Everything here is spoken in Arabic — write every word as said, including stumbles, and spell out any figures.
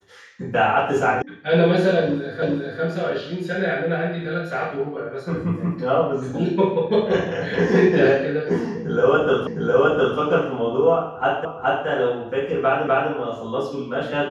أنت قعدت ساعتين أنا مثلًا خم خمسة وعشرين سنة يعني أنا عندي تلات ساعات وربع مثلًا هناك آه بالضبط. أنت كده اللي هو أنت بت اللي هو أنت بتفكّر في الموضوع حتى حتى لو فاكر بعد بعد ما خلّصوا المشهد